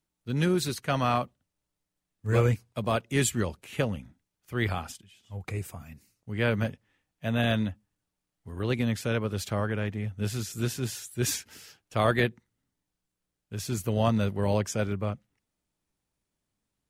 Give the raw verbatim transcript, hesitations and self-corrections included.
The news has come out really about, about Israel killing three hostages. Okay, fine. We got to admit, and then we're really getting excited about this Target idea. This is this is this Target. This is the one that we're all excited about.